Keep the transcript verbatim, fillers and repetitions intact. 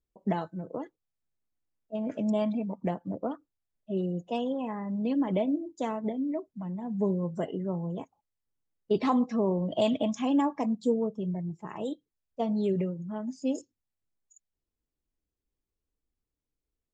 Một đợt nữa. Em em nêm thêm một đợt nữa, thì cái, a, nếu mà đến cho đến lúc mà nó vừa vị rồi á, thì thông thường em em thấy nấu canh chua thì mình phải cho nhiều đường hơn xíu.